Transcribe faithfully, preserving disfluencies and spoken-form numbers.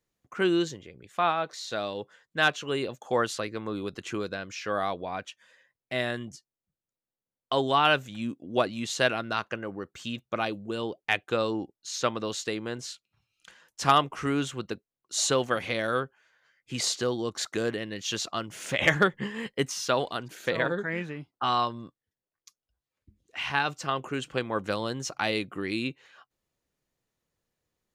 Cruise and Jamie Foxx. So naturally, of course, like the movie with the two of them, sure, I'll watch. And a lot of you, what you said, I'm not going to repeat, but I will echo some of those statements. Tom Cruise with the silver hair, he still looks good, and it's just unfair. It's so unfair. So crazy. Um, have Tom Cruise play more villains. I agree.